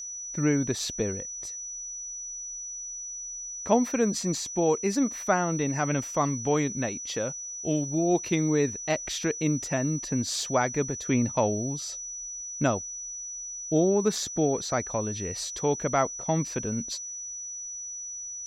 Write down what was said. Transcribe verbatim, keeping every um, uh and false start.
through the Spirit. Confidence in sport isn't found in having a flamboyant nature or walking with extra intent and swagger between holes. No, all the sports psychologists talk about confidence